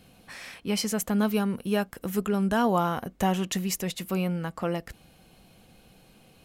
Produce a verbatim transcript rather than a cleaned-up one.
Ja się zastanawiam, jak wyglądała ta rzeczywistość wojenna kolekcji.